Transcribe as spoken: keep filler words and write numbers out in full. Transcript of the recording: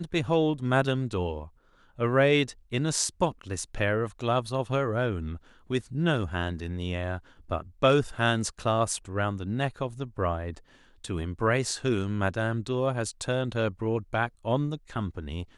And behold Madame Dor, arrayed in a spotless pair of gloves of her own, with no hand in the air, but both hands clasped round the neck of the bride, to embrace whom Madame Dor has turned her broad back on the company